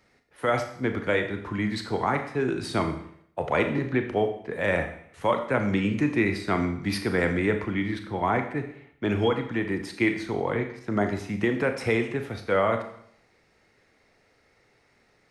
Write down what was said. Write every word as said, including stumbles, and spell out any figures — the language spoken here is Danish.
Først med begrebet politisk korrekthed, som oprindeligt blev brugt af folk, der mente det, som vi skal være mere politisk korrekte, men hurtigt blev det et skældsord, ikke? Så man kan sige, dem, der talte for større